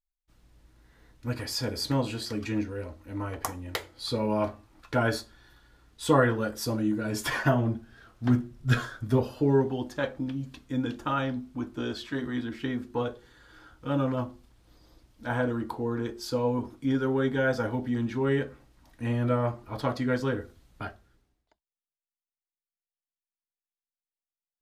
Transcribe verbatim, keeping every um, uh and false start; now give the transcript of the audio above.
Like I said, it smells just like ginger ale, in my opinion. So, uh, guys, sorry to let some of you guys down with the, the horrible technique in the time with the straight razor shave, but I don't know. I had to record it. So, either way, guys, I hope you enjoy it, and uh, I'll talk to you guys later.